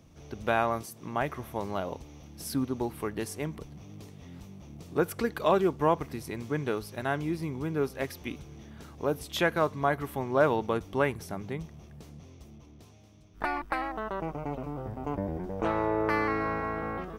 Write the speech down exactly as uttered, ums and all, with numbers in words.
the balanced microphone level suitable for this input. Let's click Audio Properties in Windows, and I'm using Windows X P. Let's check out microphone level by playing something.